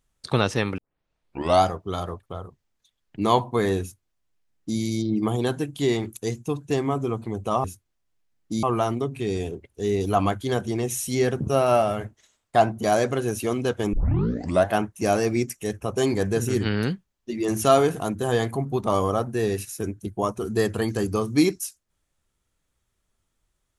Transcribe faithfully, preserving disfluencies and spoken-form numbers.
con Assembly. Claro, claro, claro. No, pues, y imagínate que estos temas de los que me estabas y hablando que eh, la máquina tiene cierta cantidad de precisión dependiendo de la cantidad de bits que ésta tenga. Es decir, Ujú. si bien sabes, antes habían computadoras de sesenta y cuatro de treinta y dos bits